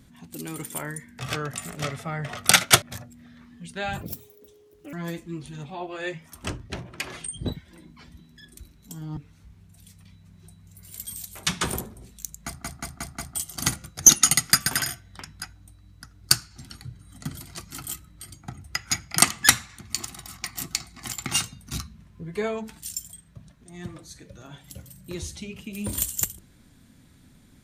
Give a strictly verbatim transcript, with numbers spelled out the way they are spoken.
Have the notifier, or not notifier. There's that. Right into the hallway. Um, Here we go, and let's get the E S T key.